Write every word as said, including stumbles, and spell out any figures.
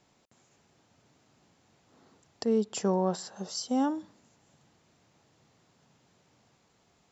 ты че совсем